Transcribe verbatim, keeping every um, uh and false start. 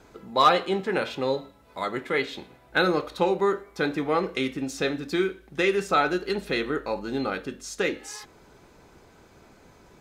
by international arbitration. And on October twenty-first, eighteen seventy-two, they decided in favor of the United States.